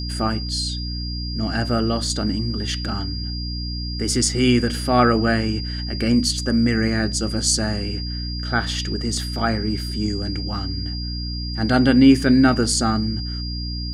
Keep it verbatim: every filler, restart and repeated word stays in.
fights, nor ever lost an English gun. This is he that far away, against the myriads of Assaye, clashed with his fiery few and won. And underneath another sun,